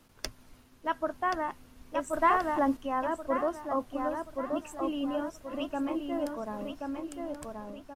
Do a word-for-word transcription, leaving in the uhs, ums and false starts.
La portada La está portada flanqueada está por dos flanqueadas por dos mixtilíneos ricamente decorados.